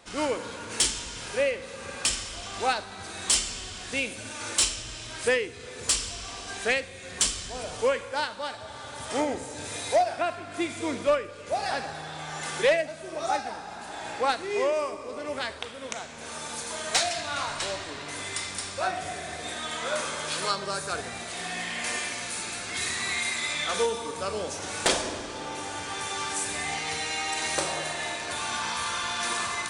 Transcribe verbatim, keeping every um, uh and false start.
duas, três, quatro, cinco, seis, sete, oito, tá, bora. Um, bora. Rápido, cinco segundos, dois, bora. Três, mais um, quatro, oh, todo no raio, todo no raio. Vamos lá, mudar a carga. Tá bom, pô, tá bom.